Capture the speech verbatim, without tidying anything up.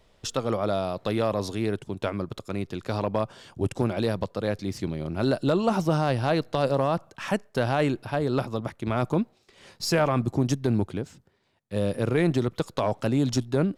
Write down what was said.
اشتغلوا على طيارة صغيرة تكون تعمل بتقنية الكهرباء وتكون عليها بطاريات ليثيوم ايون. هلا للحظة هاي هاي الطائرات حتى هاي هاي اللحظة اللي بحكي معاكم سعرها بيكون جدا مكلف، الرينج اللي بتقطعه قليل جدا،